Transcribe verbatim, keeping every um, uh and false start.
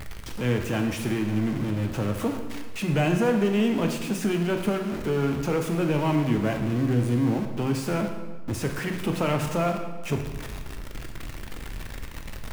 Evet, yani müşteri edinimi tarafı. Şimdi benzer deneyim açıkçası regülatör e, tarafında devam ediyor. Ben, benim gözlemim o. Dolayısıyla mesela kripto tarafta çok